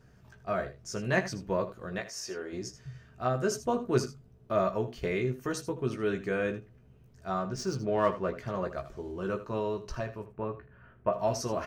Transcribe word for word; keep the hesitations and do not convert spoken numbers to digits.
All right, so next book or next series. Uh, this book was uh, okay. First book was really good. Uh, this is more of like kind of like a political type of book, but also